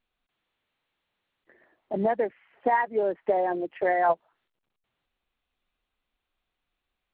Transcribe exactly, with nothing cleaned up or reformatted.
Another fabulous day on the trail.